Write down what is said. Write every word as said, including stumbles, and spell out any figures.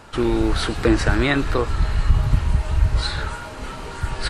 su, su pensamiento,